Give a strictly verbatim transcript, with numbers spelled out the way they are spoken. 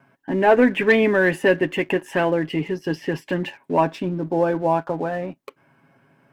Another dreamer, said the ticket seller to his assistant, watching the boy walk away.